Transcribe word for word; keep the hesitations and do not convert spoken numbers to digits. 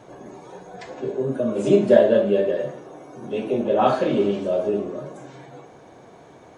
कि उनका मजीद जायजा लिया जाए, लेकिन बिलाखिर यही नाज़िल हुआ